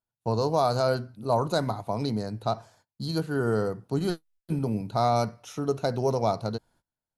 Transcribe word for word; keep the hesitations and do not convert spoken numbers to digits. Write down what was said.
否则的话，他老是在马房里面，他一个是不运动，他吃的太多的话，他的